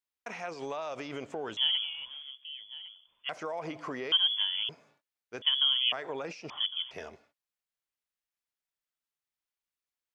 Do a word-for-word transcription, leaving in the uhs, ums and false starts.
God has love even for his. After all, he created the right relationship with him.